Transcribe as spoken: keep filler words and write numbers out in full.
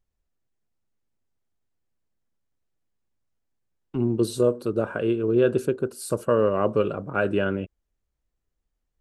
بالظبط، ده حقيقي، وهي دي فكرة السفر عبر الأبعاد يعني.